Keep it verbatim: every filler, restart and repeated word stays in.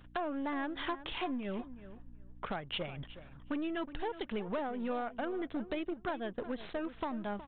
"Oh, Lamb, how can you?" cried Jane, "when you know perfectly well you're our own little baby brother that we're so fond of."